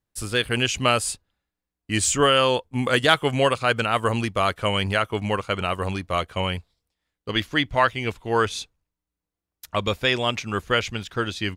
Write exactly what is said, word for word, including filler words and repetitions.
Zecher Nishmas Yisrael uh, Yaakov Mordechai ben Avraham Lipa Cohen. Yaakov Mordechai ben Avraham Lipa Cohen. There'll be free parking, of course. A buffet lunch and refreshments courtesy of